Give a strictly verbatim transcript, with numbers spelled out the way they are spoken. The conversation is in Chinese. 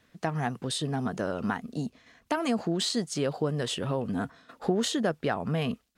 当然不是那么的满意。当年胡适结婚的时候呢，胡适的表妹